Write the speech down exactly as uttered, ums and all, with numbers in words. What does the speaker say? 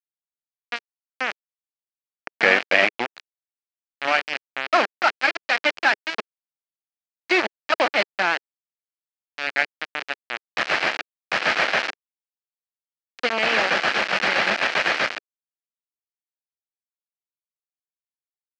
Okay, bang. Oh, I got headshot. Dude, double headshot. The nail.